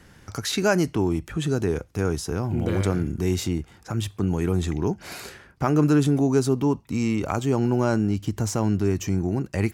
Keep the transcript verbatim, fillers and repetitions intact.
각 시간이 또 표시가 되어, 되어 있어요. 뭐 네. 오전 네 시 삼십 분 뭐 이런 식으로. 방금 들으신 곡에서도 이 아주 영롱한 이 기타 사운드의 주인공은 에릭